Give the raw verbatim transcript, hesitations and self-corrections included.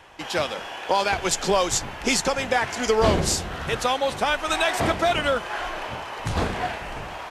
each other. Oh, that was close. He's coming back through the ropes. It's almost time for the next competitor.